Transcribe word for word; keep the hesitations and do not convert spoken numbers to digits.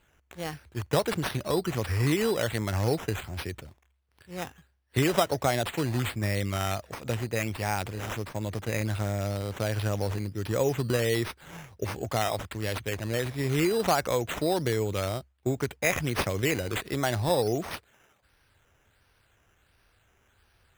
Ja. Dus dat is misschien ook iets wat heel erg in mijn hoofd is gaan zitten. Ja. Heel vaak ook kan je het voor lief nemen. Of dat je denkt, ja, er is een soort van dat het de enige vrijgezel was in de buurt die overbleef. Of elkaar af en toe juist beter. Maar lees ik hier heel vaak ook voorbeelden hoe ik het echt niet zou willen. Dus in mijn hoofd